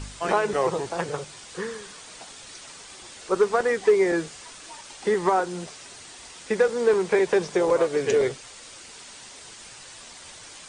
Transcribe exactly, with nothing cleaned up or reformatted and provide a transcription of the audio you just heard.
I know, I know. But the funny thing is, he runs, he doesn't even pay attention to whatever he's doing.